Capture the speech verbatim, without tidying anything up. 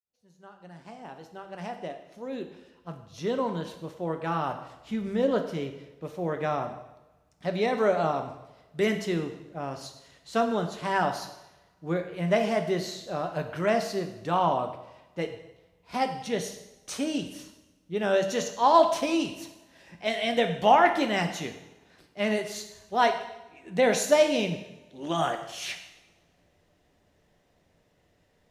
It's not going to have. It's not going to have that fruit of gentleness before God, humility before God. Have you ever um, been to uh, someone's house where, and they had this uh, aggressive dog that had just teeth? You know, it's just all teeth, and, and they're barking at you, and it's like they're saying lunch.